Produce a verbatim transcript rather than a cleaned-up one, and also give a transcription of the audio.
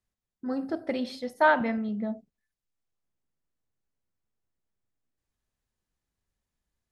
Muito triste, sabe, amiga?